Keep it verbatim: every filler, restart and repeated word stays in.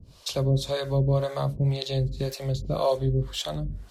لباسهای با بار مفهومی جنسیتی مثل آبی بپوشانم